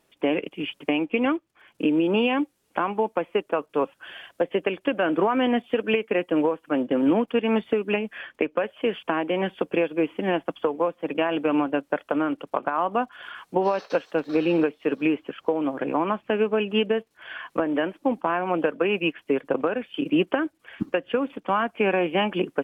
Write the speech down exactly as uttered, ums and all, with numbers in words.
iš tvenkinio į Miniją. Tam buvo pasitelktos, pasitelkti bendruomenės siurbliai, Kretingos vandenų turimi siurbliai, taip pat šeštadienį su priešgaisrinės apsaugos ir gelbėjimo departamento pagalba buvo atvežtas galingas siurblys iš Kauno rajono savivaldybės. Vandens pumpavimo darbai vyksta ir dabar šį rytą, tačiau situacija yra ženkliai